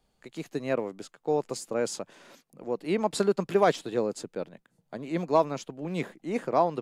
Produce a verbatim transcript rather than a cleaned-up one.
каких-то нервов, без какого-то стресса. Вот. И им абсолютно плевать, что делает соперник. Они, им главное, чтобы у них их раунды